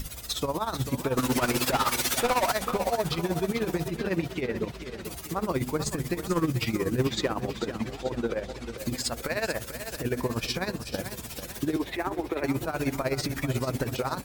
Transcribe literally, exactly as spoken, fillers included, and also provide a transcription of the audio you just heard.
sto avanti per l'umanità, però ecco, oggi nel duemilaventitré mi chiedo, ma noi queste tecnologie le usiamo per diffondere il sapere e le conoscenze? Le usiamo per aiutare i paesi più svantaggiati?